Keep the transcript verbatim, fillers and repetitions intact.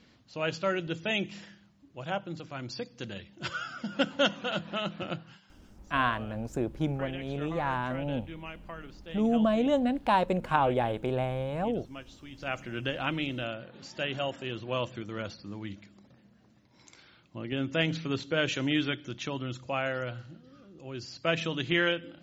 So I started to think, what happens if I'm sick today? อ่านหนังสือพิมพ์วันนี้หรือยังรู้ไหมเรื่องนั้นกลายเป็นข่าวใหญ่ไปแล้วWell, again, thanks for the special music, the children's choir. Always special to hear it.